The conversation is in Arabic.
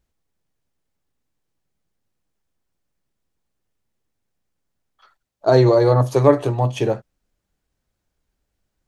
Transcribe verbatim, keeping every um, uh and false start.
ايوه ايوه، انا افتكرت الماتش ده.